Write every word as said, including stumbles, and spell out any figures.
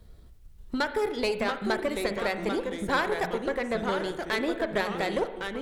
మకర్ లేదా మకర సంక్రాంతిని భారత ఉపఖండంలోని అనేక ప్రాంతాల్లో